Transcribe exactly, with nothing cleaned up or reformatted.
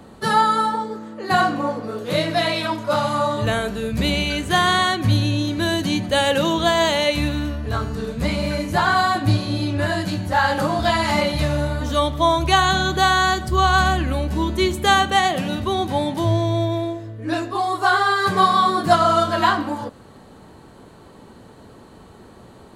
L'amour me réveille encore. L'un de mes amis me dit à l'oreille. L'un de mes amis me dit à l'oreille. J'en prends garde à toi, l'on courtise ta belle, le bon bonbon. Le bon vin m'endort, l'amour